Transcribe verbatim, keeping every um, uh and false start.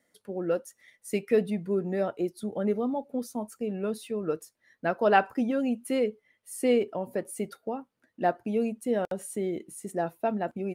pour l'autre, c'est que du bonheur et tout. On est vraiment concentré l'un sur l'autre. D'accord? La priorité, c'est en fait, c'est trois. La priorité, hein, c'est, c'est la femme. La priorité,